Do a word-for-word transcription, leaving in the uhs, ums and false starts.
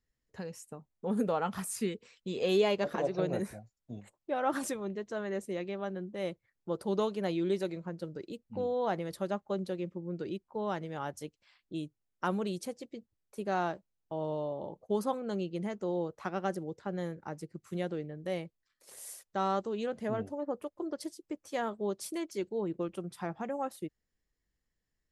못하겠어. 오늘 너랑 같이 이 에이아이가 나도 가지고 있는 마찬가지야. 응. 여러 가지 문제점에 대해서 이야기해봤는데, 뭐 도덕이나 윤리적인 관점도 응. 있고, 아니면 저작권적인 부분도 있고, 아니면 아직 이, 아무리 이 챗지피티가 어, 고성능이긴 해도 다가가지 못하는 아직 그 분야도 있는데, 나도 이런 대화를 응. 통해서 조금 더 챗지피티하고 친해지고 이걸 좀 잘 활용할 수 있,